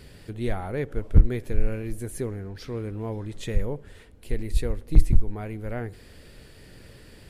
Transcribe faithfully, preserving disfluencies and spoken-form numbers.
di aree per permettere la realizzazione non solo del nuovo liceo, che è il liceo artistico, ma arriverà anche